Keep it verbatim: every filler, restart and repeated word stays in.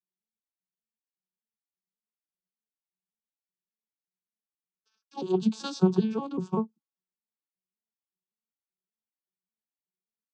On dit que ça, c'est intelligent, nos fois.